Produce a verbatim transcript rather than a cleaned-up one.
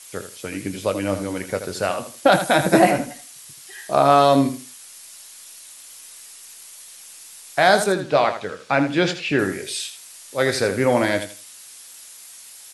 Sure. So you can just let me know if you want me to cut this out. Okay. Um, as a doctor, I'm just curious. Like I said, if you don't want to answer,